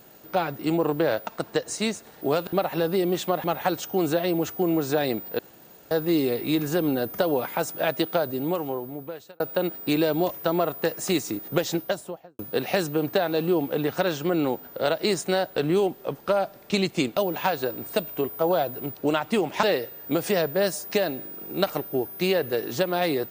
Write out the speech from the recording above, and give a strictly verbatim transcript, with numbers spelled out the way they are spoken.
قاعد يمر بها التأسيس، وهذه المرحلة هذه مش مرحلة شكون زعيم وشكون مش زعيم. هذه يلزمنا توا حسب اعتقادي نمرمر مباشرة إلى مؤتمر تأسيسي باش نأسوا حزب. الحزب متاعنا اليوم اللي خرج منه رئيسنا اليوم بقى كليتين. أول حاجة نثبتوا القواعد ونعطيهم حق ما فيها باس، كان نخلقوا قيادة جماعية